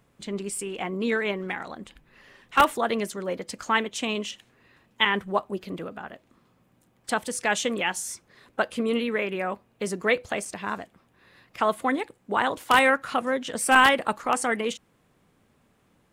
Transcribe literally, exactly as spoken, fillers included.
Washington, D C, and near in Maryland, how flooding is related to climate change, and what we can do about it. Tough discussion, yes, but community radio is a great place to have it. California wildfire coverage aside, across our nation,